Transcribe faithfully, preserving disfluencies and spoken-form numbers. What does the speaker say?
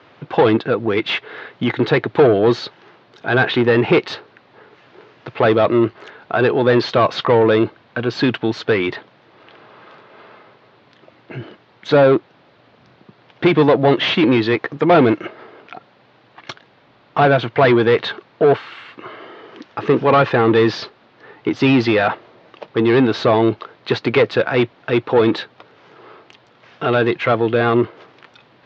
the point at which you can take a pause and actually then hit the play button, and it will then start scrolling at a suitable speed. So people that want sheet music at the moment, either have to play with it, or f I think what I found is it's easier when you're in the song just to get to a, a point and let it travel down